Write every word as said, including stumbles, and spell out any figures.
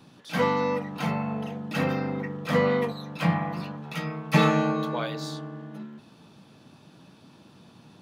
Twice.